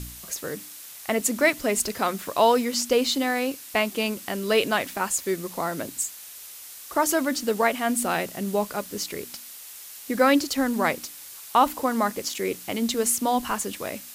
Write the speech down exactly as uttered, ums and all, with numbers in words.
Oxford, and it's a great place to come for all your stationery, banking, and late-night fast food requirements. Cross over to the right-hand side and walk up the street. You're going to turn right, off Cornmarket Street and into a small passageway.